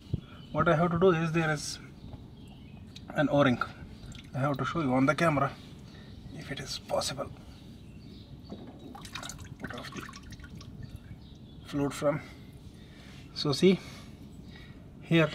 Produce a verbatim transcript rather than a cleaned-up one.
what I have to do is, there is an O-ring. I have to show you on the camera if it is possible. Put off the fluid from. So see here,